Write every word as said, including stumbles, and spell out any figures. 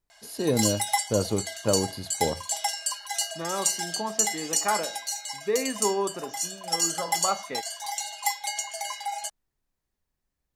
ser, né? Para outros esportes. Não, sim, com certeza. Cara, vez ou outra, assim, eu jogo basquete.